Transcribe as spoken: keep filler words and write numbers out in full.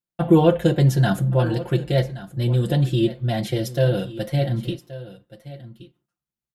พอร์ตโรดเคยเป็นสนามฟุตบอลและคริกเก็ตในนิวตันฮีทแมนเชสเตอร์ประเทศอังกฤษ